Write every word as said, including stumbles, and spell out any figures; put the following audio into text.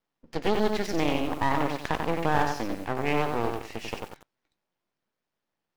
The village's name honors Cutler Blossom, a railroad official.